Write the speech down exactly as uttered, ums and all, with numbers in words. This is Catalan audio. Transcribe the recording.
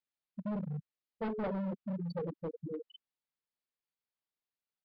Tot era misericordiós.